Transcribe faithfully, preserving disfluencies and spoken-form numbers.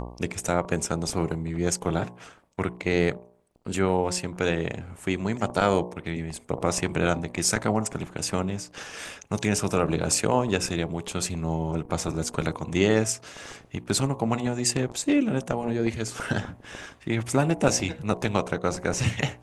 de que estaba pensando sobre mi vida escolar, porque yo siempre fui muy matado, porque mis papás siempre eran de que saca buenas calificaciones, no tienes otra obligación, ya sería mucho si no pasas la escuela con diez. Y pues uno como niño dice, pues sí, la neta, bueno, yo dije eso. Sí, pues la neta sí, no tengo otra cosa que hacer.